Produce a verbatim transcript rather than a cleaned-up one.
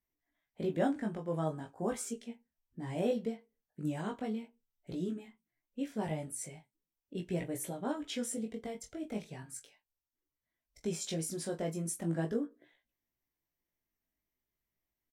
Ребенком побывал на Корсике, на Эльбе, в Неаполе, Риме и Флоренции, и первые слова учился лепетать по-итальянски. В тысяча восемьсот одиннадцатом году